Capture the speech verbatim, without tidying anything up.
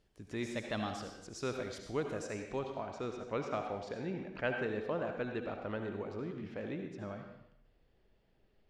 C'est exactement ça. C'est ça. Fait que je pourrais t'essayer pas de faire ça. Ça n'a pas dit que ça va fonctionner. Mais prends le téléphone, appelle le département des loisirs, puis il fallait. Ah ouais.